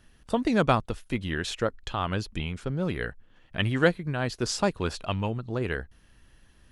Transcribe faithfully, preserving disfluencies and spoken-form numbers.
Something about the figure struck Tom as being familiar, and he recognized the cyclist a moment later.